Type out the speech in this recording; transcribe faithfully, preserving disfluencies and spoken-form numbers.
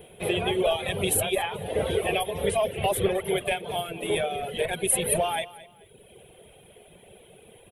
The new uh, N B C app, and we've also been working with them on the, uh, the N B C Fly.